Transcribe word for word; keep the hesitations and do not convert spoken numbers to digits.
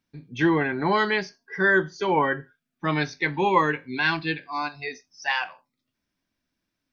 drew an enormous curved sword from a scabbard mounted on his saddle.